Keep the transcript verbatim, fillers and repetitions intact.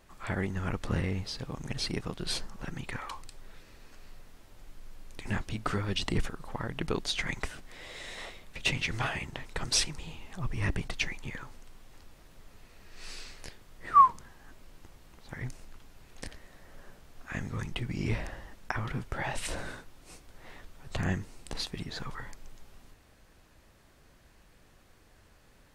I already know how to play, so I'm gonna see if he'll just let me go. Do not begrudge the effort required to build strength. If you change your mind, come see me. I'll be happy to train you. Whew. Sorry. I'm going to be out of breath by the time this video's over.